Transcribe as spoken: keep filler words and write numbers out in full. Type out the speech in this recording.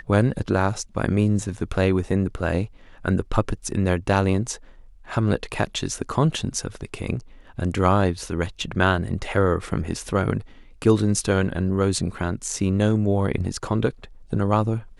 When, at last, by means of the play within the play, and the puppets in their dalliance, Hamlet catches the conscience of the king, and drives the wretched man in terror from his throne, Guildenstern and Rosencrantz see no more in his conduct than a rather